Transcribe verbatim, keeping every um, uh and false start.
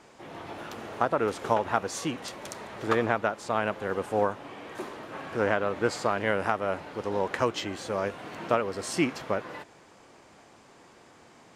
I thought it was called Have a Seat, because they didn't have that sign up there before. They had a, this sign here, have a with a little coachy, so I thought it was a seat, but